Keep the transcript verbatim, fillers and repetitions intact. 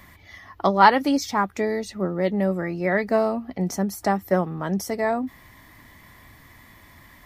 A lot of these chapters were written over a year ago, and some stuff filmed months ago.